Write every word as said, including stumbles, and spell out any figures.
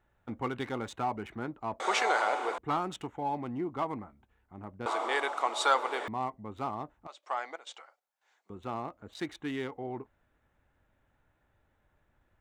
and political establishment are pushing ahead with plans to form a new government and have designated Conservative Mark Bazin as Prime Minister. Bazin, a sixty-year-old